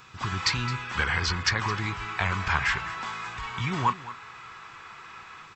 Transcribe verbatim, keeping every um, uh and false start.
with a team that has integrity and passion. You want